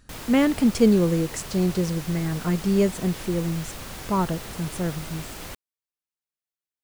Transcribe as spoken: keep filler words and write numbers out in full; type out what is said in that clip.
Man continually exchanges with man ideas and feelings, products and services.